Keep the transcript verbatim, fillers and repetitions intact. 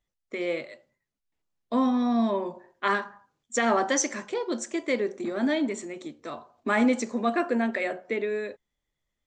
で、おお、あ、じゃあ私家計簿つけてるって言わないんですね、きっと。毎日細かくなんかやってる